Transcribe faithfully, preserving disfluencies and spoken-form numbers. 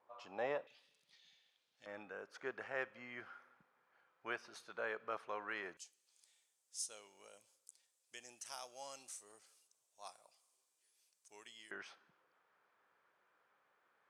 Jeanette, and uh, it's good to have you with us today at Buffalo Ridge. So, uh, been in Taiwan for a while, forty years.